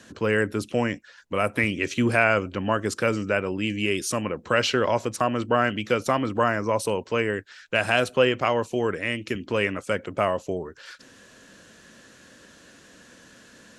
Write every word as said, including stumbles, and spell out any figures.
player at this point. But I think if you have DeMarcus Cousins, that alleviates some of the pressure off of Thomas Bryant, because Thomas Bryant is also a player that has played power forward and can play an effective power forward.